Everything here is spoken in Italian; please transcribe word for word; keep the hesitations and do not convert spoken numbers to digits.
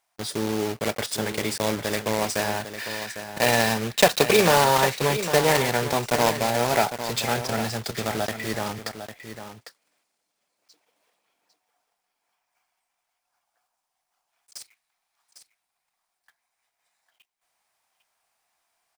su quella persona che risolve le cose. Eh, certo, prima i fumetti italiani erano tanta roba e ora sinceramente non ne sento più parlare più di tanto.